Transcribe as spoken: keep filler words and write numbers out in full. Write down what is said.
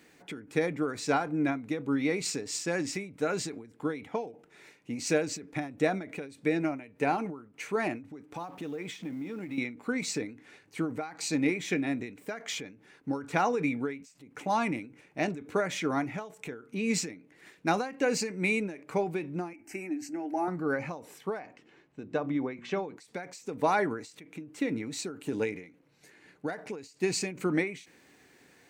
Doctor Tedros Adhanom Ghebreyesus says he does it with great hope. He says the pandemic has been on a downward trend with population immunity increasing through vaccination and infection, mortality rates declining, and the pressure on healthcare easing. Now, that doesn't mean that COVID nineteen is no longer a health threat. The W H O expects the virus to continue circulating. Reckless disinformation